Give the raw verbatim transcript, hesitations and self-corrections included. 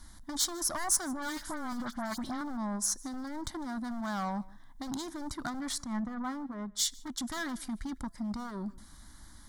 And she was also very fond of all the animals, and learned to know them well, and even to understand their language, which very few people can do.